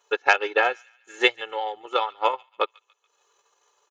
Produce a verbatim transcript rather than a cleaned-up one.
و تغییر است، ذهن نوآموز آنها و